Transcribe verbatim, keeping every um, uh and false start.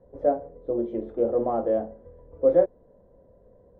Золочівської громади пожеж.